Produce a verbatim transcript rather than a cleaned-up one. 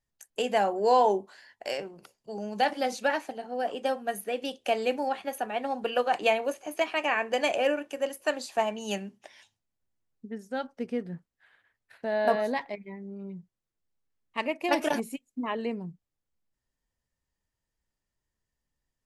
إيه ده واو! آآ ومدبلج بقى، فاللي هو إيه ده هُم إزاي بيتكلموا وإحنا سامعينهم باللغة يعني بُصّي تحسّي إن إحنا كان عندنا error كده لسه مش فاهمين. بالضبط كده. طب فلأ يعني حاجات كده ما فاكرة تتنسيش معلمة.